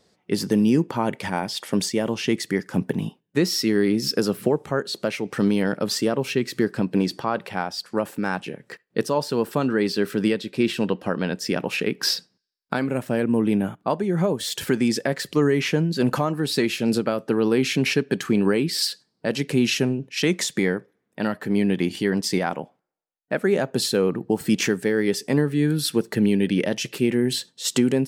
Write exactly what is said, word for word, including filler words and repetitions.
is the new podcast from Seattle Shakespeare Company. This series is a four-part special premiere of Seattle Shakespeare Company's podcast, Rough Magic. It's also a fundraiser for the educational department at Seattle Shakes. I'm Rafael Molina. I'll be your host for these explorations and conversations about the relationship between race, education, Shakespeare, and our community here in Seattle. Every episode will feature various interviews with community educators, students,